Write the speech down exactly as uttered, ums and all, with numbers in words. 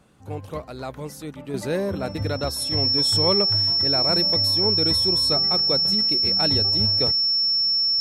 Contre l'avancée du désert, la dégradation des sols et la raréfaction des ressources aquatiques et halieutiques.